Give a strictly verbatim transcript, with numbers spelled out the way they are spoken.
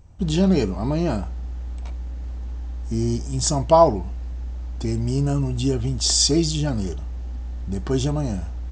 Rio de Janeiro, amanhã. E em São Paulo, termina no dia vinte e seis de janeiro, depois de amanhã.